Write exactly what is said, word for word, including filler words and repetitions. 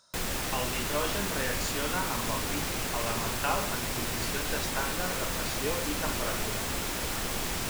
El nitrogen reacciona amb el líquid elemental en condicions estàndard de pressió i temperatura.